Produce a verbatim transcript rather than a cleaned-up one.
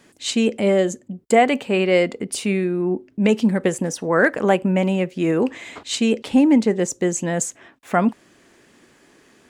She is dedicated to making her business work, like many of you. She came into this business from